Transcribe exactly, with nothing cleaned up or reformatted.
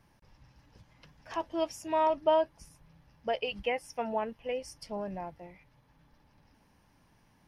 Couple of small bugs, but it gets from one place to another.